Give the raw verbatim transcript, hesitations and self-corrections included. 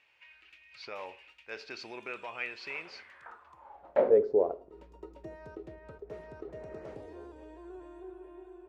So that's just a little bit of behind the scenes. Thanks a lot.